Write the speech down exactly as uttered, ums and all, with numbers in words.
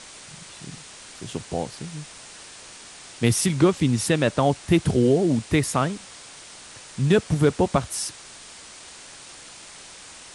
C'est surpassé. Là. Mais si le gars finissait, mettons, T trois ou T cinq, ne pouvait pas participer.